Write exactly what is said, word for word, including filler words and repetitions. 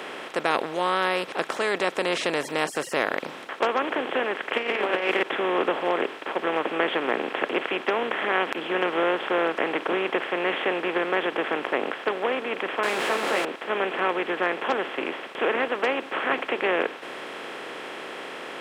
about why a clear definition is necessary. Well, one concern is clearly related to the whole problem of measurement. If we don't have a universal and agreed definition, we will measure different things. The way we define something determines how we design policies. So it has a very practical